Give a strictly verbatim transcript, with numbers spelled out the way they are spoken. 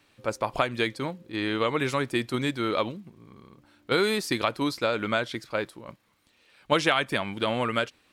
passe par Prime directement. Et vraiment, les gens étaient étonnés de... Ah bon euh, bah oui, c'est gratos, là, le match exprès et tout. Hein. Moi, j'ai arrêté, hein, au bout d'un moment, le match.